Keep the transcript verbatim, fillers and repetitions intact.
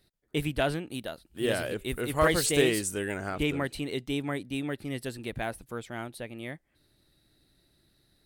If he doesn't, he doesn't. Yeah, if, if, if, if Harper stays, stays, they're going to have Dave to. Martinez, if Dave, Mar- Dave Martinez doesn't get past the first round, second year,